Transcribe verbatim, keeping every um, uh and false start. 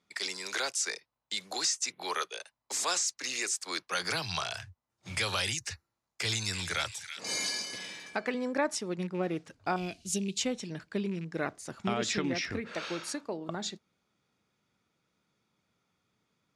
калининградцы и гости города. Вас приветствует программа «Говорит Калининград». А Калининград сегодня говорит о замечательных калининградцах. Мы а решили открыть такой цикл в нашей